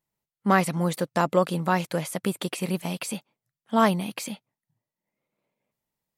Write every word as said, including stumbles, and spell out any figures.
Maisa muistuttaa blogin vaihtuessa pitkiksi riveiksi, laineiksi.